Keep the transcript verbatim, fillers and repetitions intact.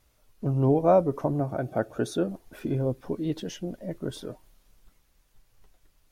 Und Nora bekommt noch ein paar Küsse für ihre poetischen Ergüsse.